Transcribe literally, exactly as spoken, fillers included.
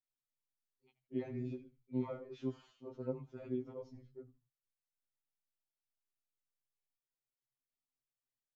يعني ما بيشوف مثلا في آلية الرصيف كده.